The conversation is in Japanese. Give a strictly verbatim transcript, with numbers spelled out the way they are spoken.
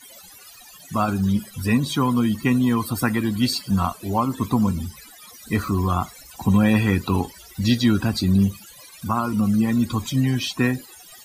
バールに全焼の生贄を捧げる儀式が終わるとともに、エフーはこの衛兵と侍従たちにバールの宮に突入して